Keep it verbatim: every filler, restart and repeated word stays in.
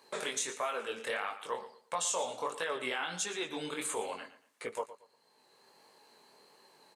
principale del teatro passò un corteo di angeli ed un grifone che portò